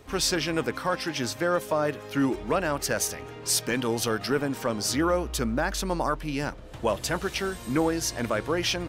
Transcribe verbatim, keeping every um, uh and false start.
Precision of the cartridge is verified through run-out testing. Spindles are driven from zero to maximum R P M, while temperature, noise, and vibration